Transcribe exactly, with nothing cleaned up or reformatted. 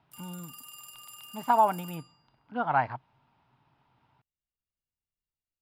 อืมไม่ทราบว่าวันนี้มีเรื่องอะไรครับ